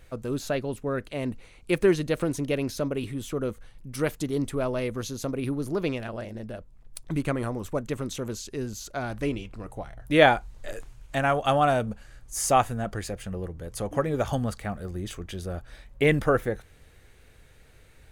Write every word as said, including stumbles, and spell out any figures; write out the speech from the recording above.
how those cycles work, and if there's a difference in getting somebody who's sort of drifted into L A versus somebody who was living in L A and ended up becoming homeless, what different service is uh, they need and require. Yeah, and I, I want to soften that perception a little bit. So according to the homeless count, at least, which is a imperfect